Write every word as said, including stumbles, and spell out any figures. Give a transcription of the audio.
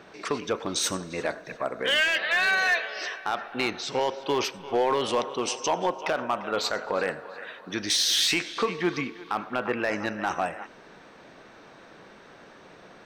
খুব যখন সুন্নি রাখতে পারবেন, আপনি যত বড় যত চমৎকার মাদ্রাসা করেন, যদি শিক্ষক যদি আপনাদের লাইনের না হয়,